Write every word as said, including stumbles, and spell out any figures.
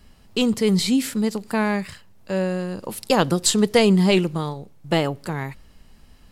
intensief met elkaar... Uh, of ja, dat ze meteen helemaal bij elkaar